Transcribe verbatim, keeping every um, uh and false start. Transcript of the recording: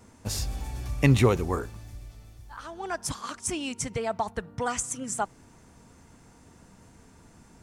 Enjoy the word. I want to talk to you today about the blessings of